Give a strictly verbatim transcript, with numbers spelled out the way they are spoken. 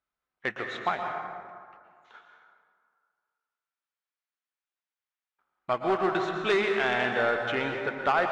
It looks fine. Now go to display and uh, change the type